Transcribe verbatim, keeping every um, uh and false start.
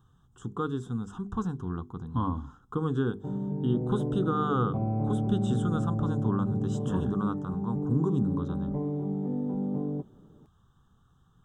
주가 지수는 삼 퍼센트 올랐거든요. 어. 그러면 이제 이 코스피가 코스피 지수는 삼 퍼센트 올랐는데 시총이 네. 늘어났다는 건 공급이 는 거잖아요.